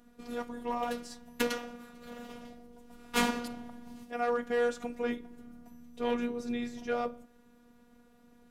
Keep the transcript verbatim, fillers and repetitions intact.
The upper glides. And our repair is complete. Told you it was an easy job.